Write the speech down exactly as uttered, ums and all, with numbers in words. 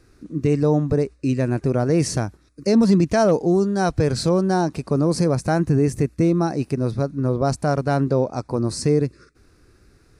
del hombre y la naturaleza. Hemos invitado una persona que conoce bastante de este tema y que nos va, nos va a estar dando a conocer